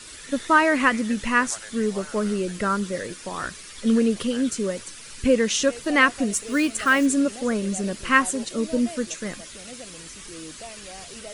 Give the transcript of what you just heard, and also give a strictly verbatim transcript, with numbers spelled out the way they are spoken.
The fire had to be passed through before he had gone very far, and when he came to it, Peter shook the napkins three times in the flames, and a passage opened for Trim.